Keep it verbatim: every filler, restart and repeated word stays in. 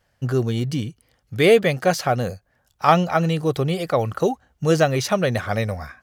गोमोयो दि बे बेंकआ सानो आं आंनि गथ'नि एकाउन्टखौ मोजाङै सामलायनो हानाय नङा।